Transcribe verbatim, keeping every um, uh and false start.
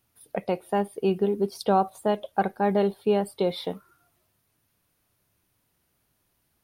a Texas Eagle which stops at Arkadelphia Station.